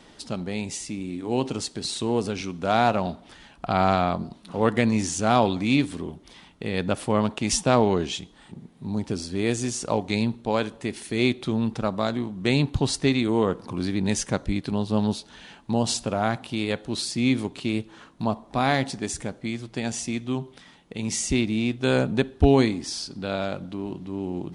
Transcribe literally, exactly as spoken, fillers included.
Também se outras pessoas ajudaram a organizar o livro é, da forma que está hoje. Muitas vezes alguém pode ter feito um trabalho bem posterior. Inclusive, nesse capítulo, nós vamos mostrar que é possível que uma parte desse capítulo tenha sido inserida depois da, do, do,